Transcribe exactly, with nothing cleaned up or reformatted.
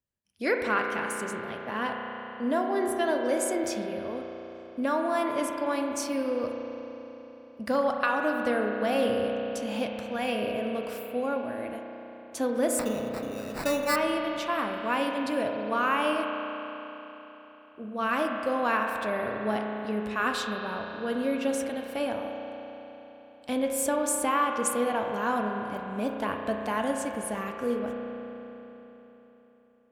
Your podcast isn't like that. No one's going to listen to you. No one is going to go out of their way to hit play and look forward to listening to you. So why even try? Why even do it? Why, why go after what you're passionate about when you're just going to fail? And it's so sad to say that out loud and admit that, but that is exactly what